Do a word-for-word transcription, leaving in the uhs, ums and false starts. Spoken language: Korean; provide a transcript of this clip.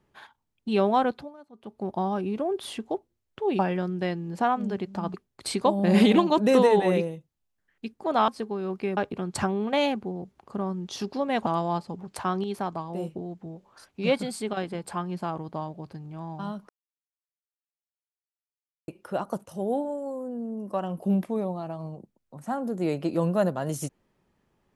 이 영화를 통해서 조금 '아 이런 직업도 관련된 사람들이 다 음. 직업? 예 이런 어 것도 있 네네네. 있구나.' 가지고 여기에 막 이런 장례 뭐 그런 죽음에 나와서 뭐 장의사 네. 나오고 뭐 유해진 씨가 이제 장의사로 나오거든요. 아 그 아까 더운 거랑 공포 영화랑 어 사람들도 이게 연관을 많이 지